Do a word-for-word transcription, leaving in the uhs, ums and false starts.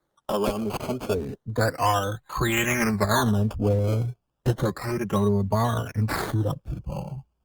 around this country that are creating an environment where it's okay to go to a bar and shoot up people.